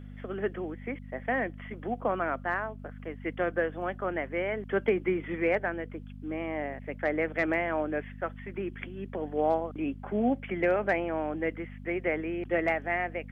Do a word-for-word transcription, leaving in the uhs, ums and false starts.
sur le dossier. Ça fait un petit bout qu'on en parle parce que c'est un besoin qu'on avait. Tout est désuet dans notre équipement. Fait qu'il fallait vraiment, on a sorti des prix pour voir les coûts. Puis là, ben, on a décidé d'aller de l'avant avec